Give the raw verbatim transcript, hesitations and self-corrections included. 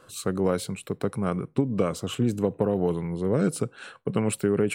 Согласен, что так надо. Тут, да, сошлись два паровоза, называется, потому что еврей